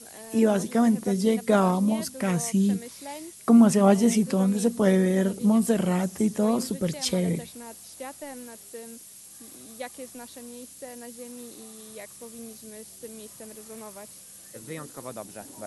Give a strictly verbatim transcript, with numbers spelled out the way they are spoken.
y básicamente llegábamos casi como a ese vallecito donde se puede ver Monserrate y todo, súper chévere. Jakie jest nasze miejsce na Ziemi i jak powinniśmy z tym miejscem rezonować. Wyjątkowo dobrze.